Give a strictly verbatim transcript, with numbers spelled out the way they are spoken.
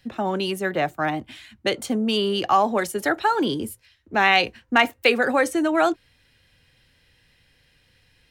Ponies are different. But to me, all horses are ponies. My my favorite horse in the world